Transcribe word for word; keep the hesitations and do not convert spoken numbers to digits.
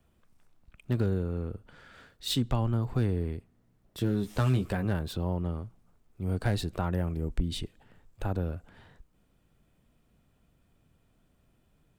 那个细胞呢会，就是当你感染的时候呢，你会开始大量流鼻血，它的